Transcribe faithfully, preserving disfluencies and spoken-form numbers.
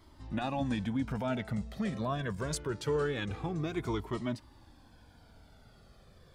Not only do we provide a complete line of respiratory and home medical equipment,